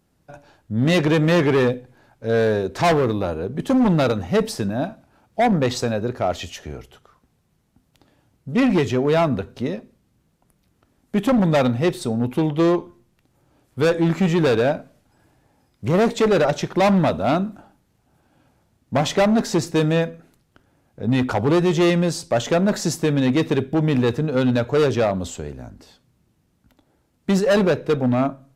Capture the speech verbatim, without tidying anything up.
megri megri e, tavırları, bütün bunların hepsine on beş senedir karşı çıkıyorduk. Bir gece uyandık ki bütün bunların hepsi unutuldu ve ülkücülere gerekçeleri açıklanmadan başkanlık sistemini kabul edeceğimiz, başkanlık sistemini getirip bu milletin önüne koyacağımız söylendi. Biz elbette buna